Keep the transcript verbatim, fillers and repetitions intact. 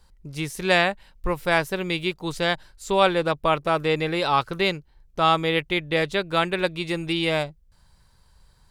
जिसलै प्रोफैसर मिगी कुसै सोआलै दा परता देने लेई आखदे न तां मेरे ढिड्डै च गंढ लग्गी जंदी ऐ।